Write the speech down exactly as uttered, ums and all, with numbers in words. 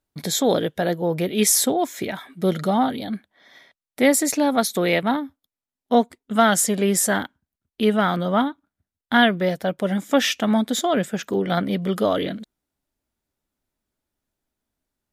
Montessori-pedagoger i Sofia, Bulgarien. Desislava Stoeva och Vasilisa Ivanova arbetar på den första Montessori-förskolan i Bulgarien.